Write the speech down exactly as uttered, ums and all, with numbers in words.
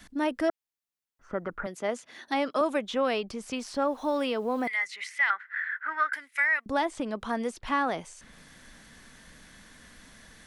"My good," said the princess, "I am overjoyed to see so holy a woman as yourself, who will confer a blessing upon this palace."